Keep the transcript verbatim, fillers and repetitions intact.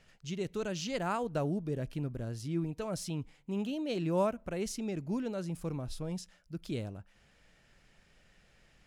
diretora-geral da Uber aqui no Brasil. Então, assim, ninguém melhor para esse mergulho nas informações do que ela.